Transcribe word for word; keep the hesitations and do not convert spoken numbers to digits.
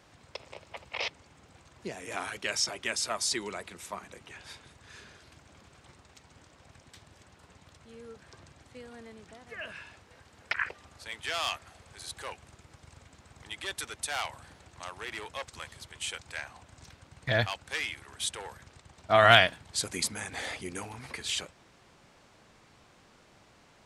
Yeah, yeah, I guess, I guess I'll see what I can find, I guess. You feeling any better? Saint John, this is Cope. When you get to the tower, my radio uplink has been shut down. Okay. I'll pay you to restore it. All right. So these men, you know them? Because shut...